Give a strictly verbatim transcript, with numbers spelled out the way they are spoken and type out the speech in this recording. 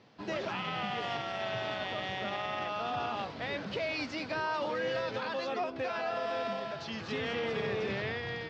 아 엠케이지가 올라가는 건가요? 지지.